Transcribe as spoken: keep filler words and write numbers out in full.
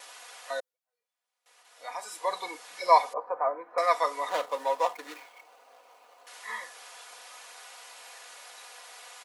انا حاسس برضو ان كده لو هتقسط على مية سنة فالم... فالموضوع كبير.